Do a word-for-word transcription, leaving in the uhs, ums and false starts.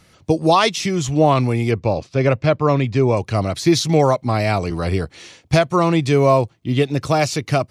But why choose one when you get both? They got a pepperoni duo coming up. See, this is more up my alley right here. Pepperoni duo. You're getting the classic cup.